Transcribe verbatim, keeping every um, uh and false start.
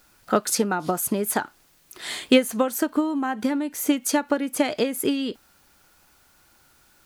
कक्षमा बस्नेछ। Yes वर्षको माध्यमिक शिक्षा परीक्षा एसई